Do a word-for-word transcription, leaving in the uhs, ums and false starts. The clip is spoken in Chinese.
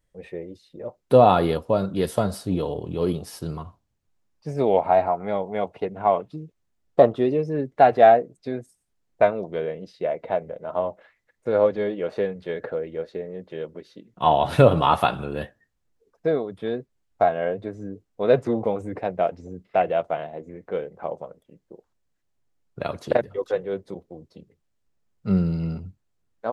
我学一起哦。对啊，也换也算是有有隐私吗？就是我还好，没有没有偏好，就是感觉就是大家就是三五个人一起来看的，然后最后就有些人觉得可以，有些人就觉得不行，哦，就很麻烦，对不对？所以我觉得反而就是我在租屋公司看到，就是大家反而还是个人套房居多，了解但了解。有可能就是住附近。嗯，然